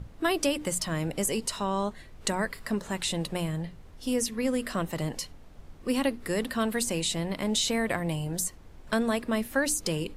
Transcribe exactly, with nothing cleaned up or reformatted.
My date this time is a tall, dark-complexioned man. He is really confident. We had a good conversation and shared our names. Unlike my first date,